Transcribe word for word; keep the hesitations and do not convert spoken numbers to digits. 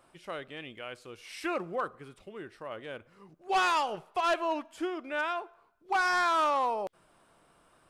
You try again, you guys, so it should work because it told me to try again. Wow, five oh two now. Wow.